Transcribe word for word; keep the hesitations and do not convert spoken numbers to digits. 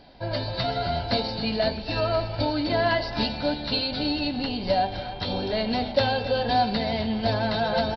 Έστειλα δυο πουλιά στην κοκκινή μιλιά που λένε τα γραμμένα.